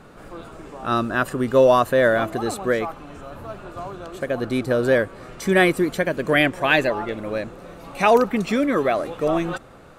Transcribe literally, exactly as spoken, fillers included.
um, after we go off air, after this break. Check out the details there. two ninety-three, check out the grand prize that we're giving away. Cal Ripken Junior Relic going